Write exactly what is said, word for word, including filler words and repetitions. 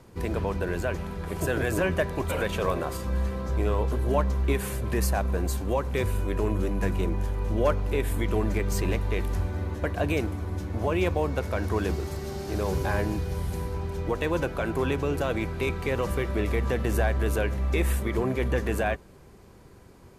Think about the result. It's a result that puts pressure on us. You know, what if this happens? What if we don't win the game? What if we don't get selected? But again, worry about the controllables, you know, and whatever the controllables are, we take care of it, we'll get the desired result. If we don't get the desired